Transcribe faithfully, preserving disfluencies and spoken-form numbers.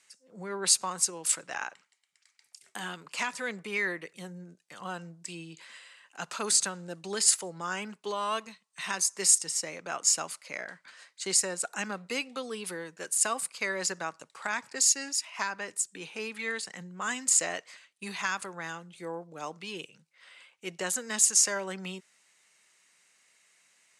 We're responsible for that. Um, Catherine Beard in on the a post on the Blissful Mind blog has this to say about self-care. She says, I'm a big believer that self-care is about the practices, habits, behaviors, and mindset you have around your well-being. It doesn't necessarily mean